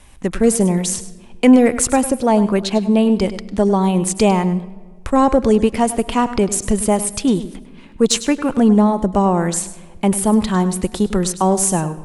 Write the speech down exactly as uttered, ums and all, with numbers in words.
The prisoners, in their expressive language, have named it the Lion's Den, probably because the captives possess teeth, which frequently gnaw the bars, and sometimes the keepers also.